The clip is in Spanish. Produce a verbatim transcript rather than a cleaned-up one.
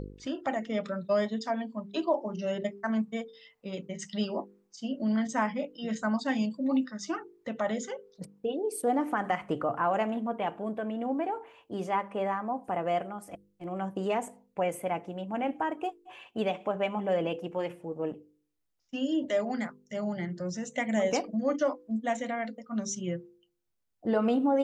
¿sí? Para que de pronto ellos hablen contigo o yo directamente eh, te escribo, ¿sí? Un mensaje y estamos ahí en comunicación, ¿te parece? Sí, suena fantástico. Ahora mismo te apunto mi número y ya quedamos para vernos en, en unos días, puede ser aquí mismo en el parque, y después vemos lo del equipo de fútbol. Sí, de una, de una. Entonces te ¿Ok? agradezco mucho, un placer haberte conocido. Lo mismo